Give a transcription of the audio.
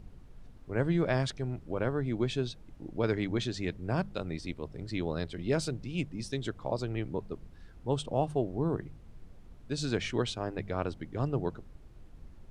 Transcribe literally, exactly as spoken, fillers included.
Whenever you ask him whatever he wishes, whether he wishes he had not done these evil things, he will answer, yes, indeed, these things are causing me mo the most awful worry. This is a sure sign that God has begun the work of